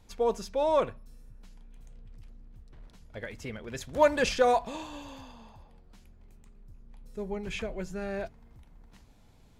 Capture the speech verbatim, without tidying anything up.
Spore to spawn. I got your teammate with this wonder shot. The wonder shot was there.